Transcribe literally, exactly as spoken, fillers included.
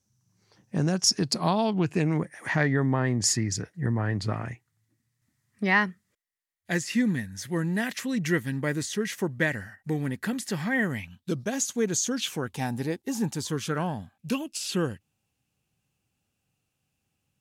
And that's, it's all within how your mind sees it, your mind's eye. Yeah. As humans, we're naturally driven by the search for better. But when it comes to hiring, the best way to search for a candidate isn't to search at all. Don't search.